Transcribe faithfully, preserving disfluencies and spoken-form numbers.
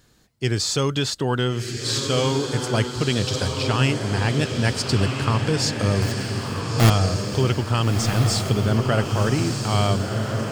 It is so distortive, so it's like putting a, just a giant magnet next to the compass of uh, political common sense for the Democratic Party. Um,